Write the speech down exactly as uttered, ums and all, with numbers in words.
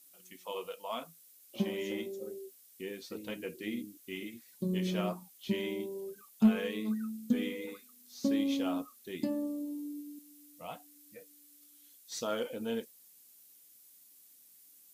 if you follow that line, G, yeah, so take that D, E, F sharp, G, A, B, C sharp, D, right? Yep. So, and then if